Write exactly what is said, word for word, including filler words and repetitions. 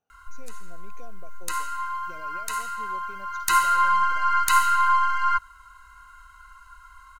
És una mica embafosa i a la llarga provoca inexplicable migranya.